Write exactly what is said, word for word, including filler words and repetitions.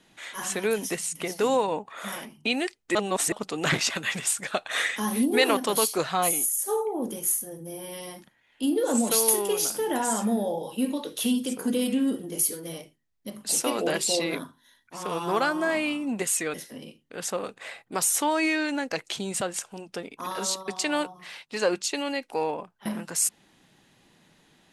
すああ、るんです確かにけ確かに。ど、はい。犬って乗せることないじゃないですか。あ、犬目のはやっぱ届くし、範囲。そうですね。犬はもうしつけそうなしたら、んです。もう言うこと聞いてくれそう。るんですよね。なんかこう結そう構お利口だし、な。そう、乗らないああ、んですよ。確かに。そう。まあ、そういうなんか僅差です、本当に。私、うちの、あ実はうちの猫、あ、はい。なんか